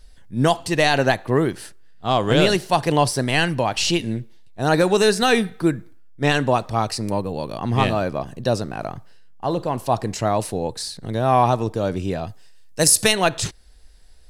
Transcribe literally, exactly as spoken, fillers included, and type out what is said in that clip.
knocked it out of that groove. Oh, really? I nearly fucking lost the mountain bike shitting. And then I go, well, there's no good mountain bike parks in Wagga Wagga. I'm hungover. Yeah. It doesn't matter. I look on fucking Trail Forks. I go, oh, I'll have a look over here. They've spent like